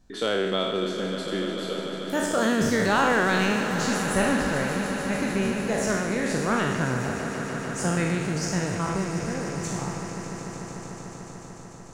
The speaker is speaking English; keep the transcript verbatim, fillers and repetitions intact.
excited about those things too. So that's cool. And with your daughter running, she's in seventh grade. That could be, you've got several years of running coming up. So maybe you can just kind of hop in with her.